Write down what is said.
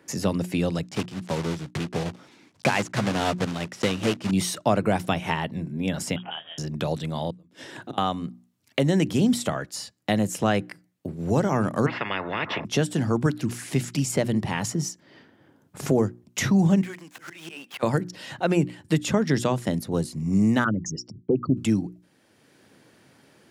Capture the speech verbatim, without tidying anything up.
is on the field, like taking photos of people, guys coming up and like saying, hey, can you autograph my hat? And, you know, Sam is indulging all of them. Um, and then the game starts and it's like, what on earth am I watching? Justin Herbert threw fifty-seven passes for two hundred thirty-eight yards. I mean, the Chargers offense was non-existent. They could do